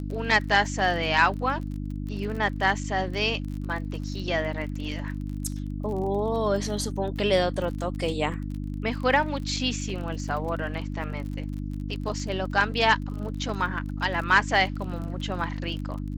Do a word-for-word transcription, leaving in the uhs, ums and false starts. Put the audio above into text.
una taza de agua y una taza de mantequilla derretida. Oh, eso supongo que le da otro toque ya. Mejora muchísimo el sabor, honestamente. Tipo, se lo cambia mucho más, a la masa es como mucho más rico.